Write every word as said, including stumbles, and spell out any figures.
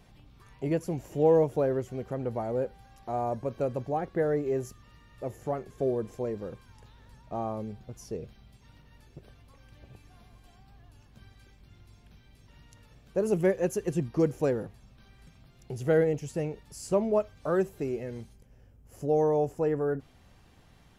You get some floral flavors from the creme de violet, uh, but the, the blackberry is a front-forward flavor. Um, let's see. That is a very, it's a, it's a good flavor. It's very interesting, somewhat earthy and floral flavored.